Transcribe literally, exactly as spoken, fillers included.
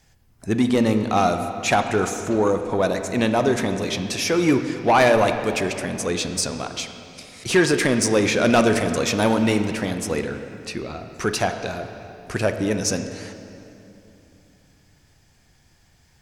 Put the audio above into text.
the beginning of chapter four of Poetics in another translation to show you why I like Butcher's translation so much. Here's a translation, another translation. I won't name the translator to uh, protect uh, protect the innocent.